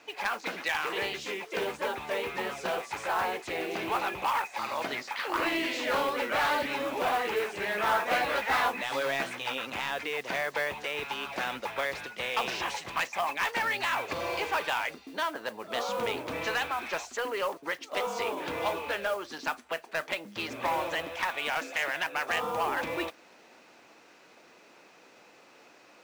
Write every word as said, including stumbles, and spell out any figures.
He counts him down. Today she feels the faintness of society. What a barf on all these we only value what is in our bank account. Now we're asking, how did her birthday become the worst of days? Oh, shush, it's my song. I'm airing out. If I died, none of them would miss me. To them, I'm just silly old rich Fitzy. Hold their noses up with their pinkies, prawns, and caviar staring at my red bar. We